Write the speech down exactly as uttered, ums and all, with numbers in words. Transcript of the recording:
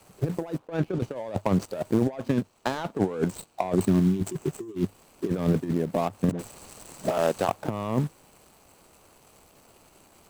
hit the like button, show the show, all that fun stuff. If you're watching afterwards, obviously on YouTube for free, either on the beauty of boxing dot com